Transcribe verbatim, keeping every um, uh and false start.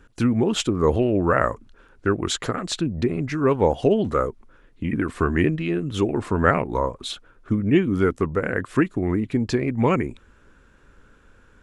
Through most of the whole route, there was constant danger of a holdup, either from Indians or from outlaws, who knew that the bag frequently contained money.